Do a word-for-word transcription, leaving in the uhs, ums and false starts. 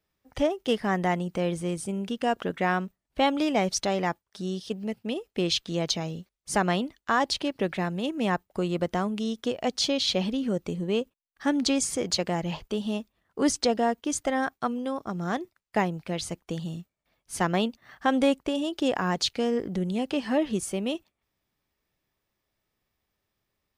تھے کہ خاندانی طرز زندگی کا پروگرام فیملی لائف سٹائل آپ کی خدمت میں پیش کیا جائے۔ سامعین، آج کے پروگرام میں میں آپ کو یہ بتاؤں گی کہ اچھے شہری ہوتے ہوئے ہم جس جگہ رہتے ہیں اس جگہ کس طرح امن و امان قائم کر سکتے ہیں۔ سامعین، ہم دیکھتے ہیں کہ آج کل دنیا کے ہر حصے میں